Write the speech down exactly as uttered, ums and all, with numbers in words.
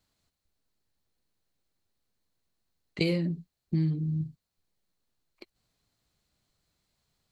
Değil mi? Hmm.